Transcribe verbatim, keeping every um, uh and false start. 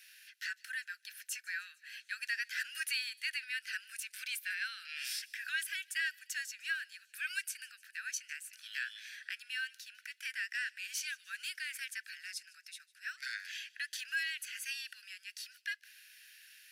밥풀을 몇 개 붙이고요. 여기다가 단무지 뜯으면 단무지 물 있어요. 음. 그걸 살짝 붙여주면 이거 물 묻히는 것보다 훨씬 낫습니다. 어. 아니면 김 끝에다가 매실 원액을 살짝 발라주는 것도 좋고요. 네. 그리고 김을 자세히 보면요. 김밥